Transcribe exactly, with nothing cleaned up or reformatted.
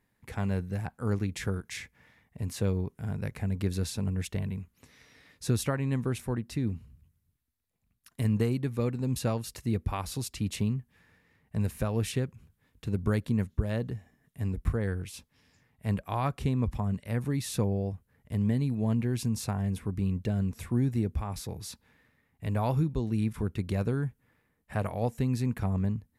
kind of that early church. And so uh, that kind of gives us an understanding. So starting in verse forty-two, and they devoted themselves to the apostles' teaching and the fellowship, to the breaking of bread and the prayers. And awe came upon every soul, and many wonders and signs were being done through the apostles. And all who believed were together, had all things in common,